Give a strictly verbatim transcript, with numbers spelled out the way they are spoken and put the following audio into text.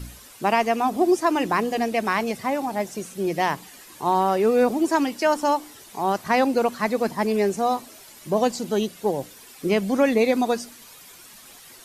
말하자면 홍삼을 만드는데 많이 사용을 할 수 있습니다. 어, 요 홍삼을 쪄서 어, 다용도로 가지고 다니면서 먹을 수도 있고, 이제 물을 내려 먹을 수